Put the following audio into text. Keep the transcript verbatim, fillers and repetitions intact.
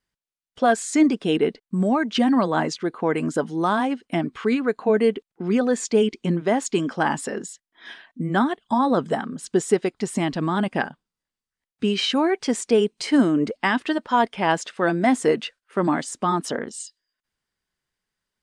plus syndicated, more generalized recordings of live and pre-recorded real estate investing classes, not all of them specific to Santa Monica. Be sure to stay tuned after the podcast for a message from our sponsors.